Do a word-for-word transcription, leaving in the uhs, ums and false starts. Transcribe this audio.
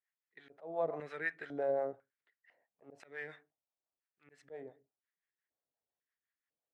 اللي طور نظرية ال- النسبية النسبية.